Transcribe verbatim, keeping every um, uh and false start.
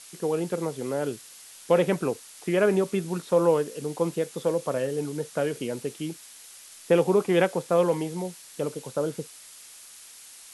que vuelo internacional. Por ejemplo, si hubiera venido Pitbull solo, en un concierto solo para él, en un estadio gigante aquí, te lo juro que hubiera costado lo mismo que a lo que costaba el festival.